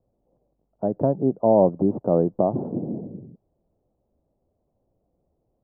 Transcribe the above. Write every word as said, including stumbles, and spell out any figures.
I can't eat all of this Curry Puff